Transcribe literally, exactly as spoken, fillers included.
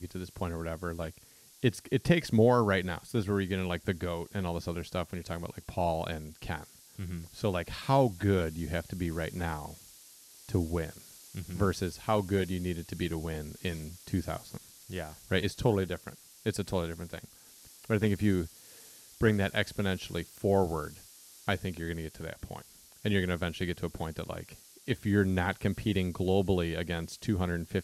get to this point or whatever, like it's it takes more right now. So this is where you get into like the GOAT and all this other stuff when you're talking about like Paul and Ken. Mm-hmm. So like how good you have to be right now to win mm-hmm. versus how good you needed to be to win in two thousand. Yeah. Right. It's totally different. It's a totally different thing. But I think if you bring that exponentially forward, I think you're going to get to that point. And you're going to eventually get to a point that like, if you're not competing globally against two hundred fifty